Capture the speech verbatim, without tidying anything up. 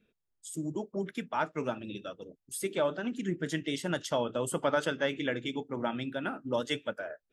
Pseudo code के बाद programming लिखा करो, उससे क्या होता है ना कि रिप्रेजेंटेशन अच्छा होता है, उससे पता चलता है कि लड़के को प्रोग्रामिंग का ना लॉजिक पता है।